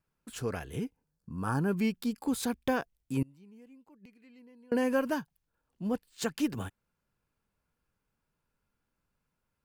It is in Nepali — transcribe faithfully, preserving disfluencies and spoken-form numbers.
छोराले मानविकीको सट्टा इन्जिनियरिङको डिग्री लिने निर्णय गर्दा म चकित भएँ।